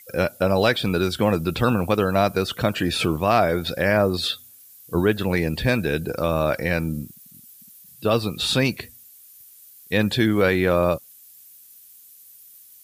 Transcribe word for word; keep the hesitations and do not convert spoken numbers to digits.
an election that is going to determine whether or not this country survives as originally intended uh, and doesn't sink into a uh,